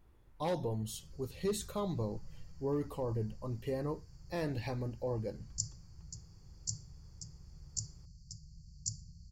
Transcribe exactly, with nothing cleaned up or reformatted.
Albums with his combo were recorded on piano and Hammond organ.